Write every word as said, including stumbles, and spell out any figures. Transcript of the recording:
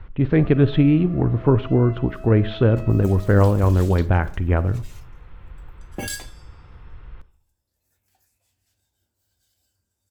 Do you think it is he? Were the first words which Grace said when they were fairly on their way back together.